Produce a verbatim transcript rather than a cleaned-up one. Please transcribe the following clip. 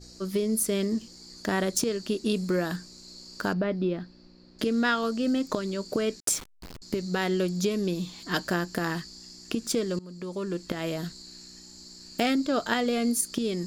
Vincent kacel ki Ibra Kabadia kimakogi me konyo kwed pi balo jami akaka ki celo muduku lutaya. Ento Alian Skin